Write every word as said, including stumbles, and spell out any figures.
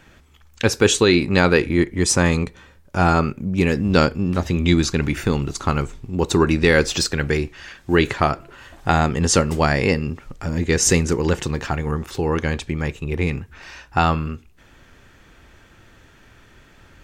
especially now that you're saying, um, you know, no, nothing new is going to be filmed. It's kind of what's already there. It's just going to be recut um, in a certain way. And I guess scenes that were left on the cutting room floor are going to be making it in. Um,